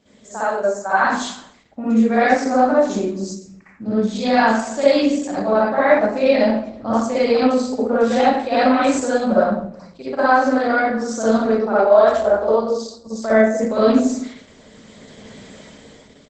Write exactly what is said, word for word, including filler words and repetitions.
Sala das Partes, com diversos atrativos. No dia seis, agora quarta-feira, nós teremos o projeto Quero Mais Samba, que traz o melhor do samba e do pagode para todos os participantes